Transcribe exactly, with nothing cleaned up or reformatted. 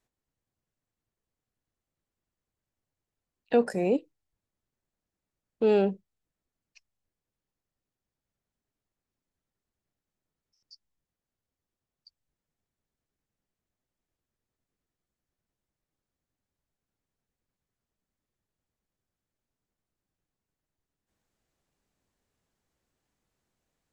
اوكي. امم.